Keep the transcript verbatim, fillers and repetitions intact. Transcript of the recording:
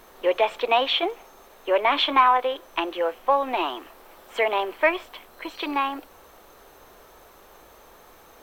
Your destination, your nationality, and your full name. Surname first, Christian name,